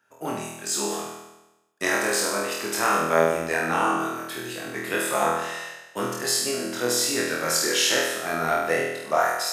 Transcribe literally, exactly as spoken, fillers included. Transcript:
Uni besuchen. Er hatte es aber nicht getan, weil ihm der Name natürlich ein Begriff war und es ihn interessierte, was der Chef einer weltweit